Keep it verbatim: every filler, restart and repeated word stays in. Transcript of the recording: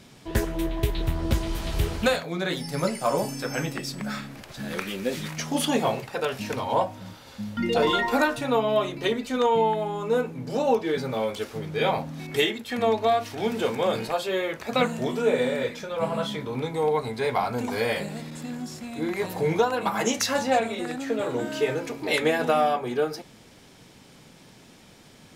네, 오늘의 이템은 바로 제 발밑에 있습니다. 자, 여기 있는 이 초소형 페달 튜너. 자, 이 페달 튜너, 이 베이비 튜너는 무어 오디오에서 나온 제품인데요. 베이비 튜너가 좋은 점은 사실 페달 보드에 튜너를 하나씩 놓는 경우가 굉장히 많은데 그게 공간을 많이 차지하게 이제 튜너를 놓기에는 조금 애매하다 뭐 이런 생각.